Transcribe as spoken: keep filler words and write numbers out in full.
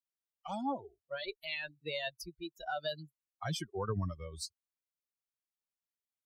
Oh. Right? And they had two pizza ovens. I should order one of those.